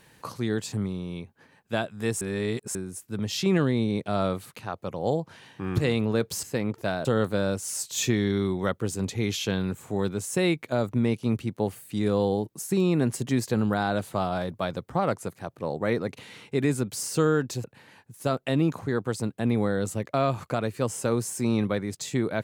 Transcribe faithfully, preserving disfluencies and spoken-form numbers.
clear to me that this is the machinery of capital, mm. paying lip sync that service to representation for the sake of making people feel seen and seduced and ratified by the products of capital, right? Like, it is absurd to... So any queer person anywhere is like, oh, God, I feel so seen by these two